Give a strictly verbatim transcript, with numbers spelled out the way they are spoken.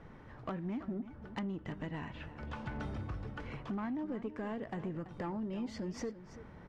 और मैं हूं अनीता बरार। मानव अधिकार अधिवक्ताओं ने संसद